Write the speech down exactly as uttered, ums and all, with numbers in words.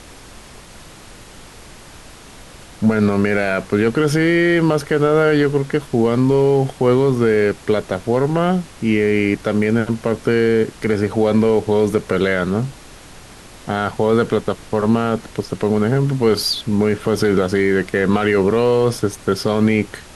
Bueno, mira, pues yo crecí más que nada, yo creo que jugando juegos de plataforma y, y también en parte crecí jugando juegos de pelea, ¿no? Ah, juegos de plataforma, pues te pongo un ejemplo, pues muy fácil, así de que Mario Bros, este Sonic.